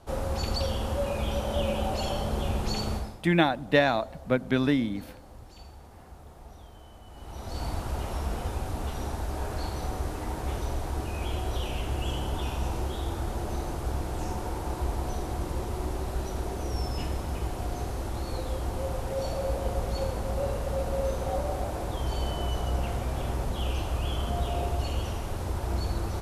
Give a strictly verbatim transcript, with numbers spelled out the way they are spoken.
Do not doubt, but believe.